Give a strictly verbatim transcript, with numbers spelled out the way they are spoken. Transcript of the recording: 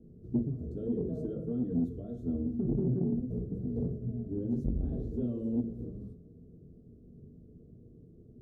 I tell you, if you sit up front, you're in the splash zone. You're in the splash zone.